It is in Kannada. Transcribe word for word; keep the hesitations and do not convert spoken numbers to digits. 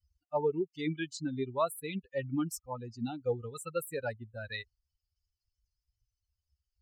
ಅವರು ಕೇಂಬ್ರಿಡ್ಜ್ನಲ್ಲಿರುವ ಸೇಂಟ್ ಎಡ್ಮಂಡ್ಸ್ ಕಾಲೇಜಿನ ಗೌರವ ಸದಸ್ಯರಾಗಿದ್ದಾರೆ.